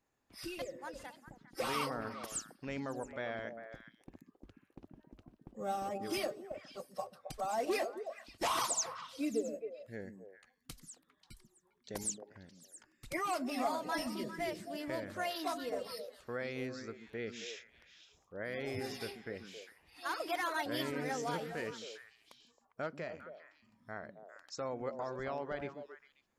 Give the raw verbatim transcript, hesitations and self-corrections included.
One second. Neymar. Neymar we're back. Right you. Here. Oh, fuck. Right here. You do it. Here. James. You're on the almighty fish. We will praise you. Praise the fish. Praise the fish. I'll get on my knees in real life. Fish. Okay. Alright. So, we're, are we all ready?